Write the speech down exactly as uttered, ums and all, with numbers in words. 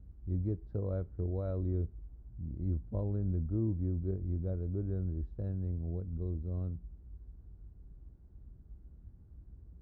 you get so after a while you you fall in the groove. You got you got a good understanding of what goes on.